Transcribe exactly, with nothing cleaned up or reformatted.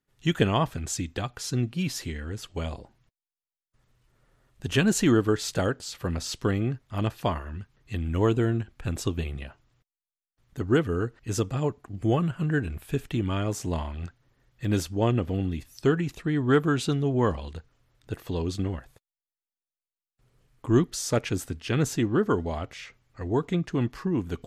You can often see ducks and geese here as well. The Genesee River starts from a spring on a farm in northern Pennsylvania. The river is about one hundred fifty miles long and is one of only thirty-three rivers in the world that flows north. Groups such as the Genesee River Watch are working to improve the